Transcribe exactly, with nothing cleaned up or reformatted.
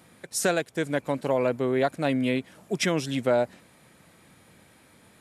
selektywne kontrole były jak najmniej uciążliwe